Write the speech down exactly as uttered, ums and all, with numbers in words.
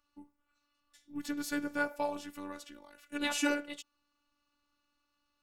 we tend to say that that follows you for the rest of your life. And yep, it should. It